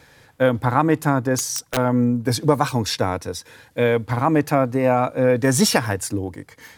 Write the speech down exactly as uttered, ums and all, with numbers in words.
äh, Parameter des, ähm, des Überwachungsstaates, äh, Parameter der, äh, der Sicherheitslogik.